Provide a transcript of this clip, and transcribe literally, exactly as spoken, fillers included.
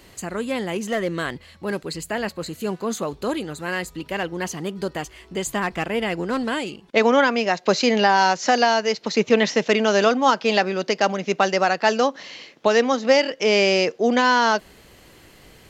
desarrolla en la isla de Man. Bueno, pues está en la exposición con su autor y nos van a explicar algunas anécdotas de esta carrera. Egunon, Mai. Egunon, amigas. Pues sí, en la sala de exposiciones Ceferino del Olmo, aquí en la Biblioteca Municipal de Baracaldo, podemos ver eh, una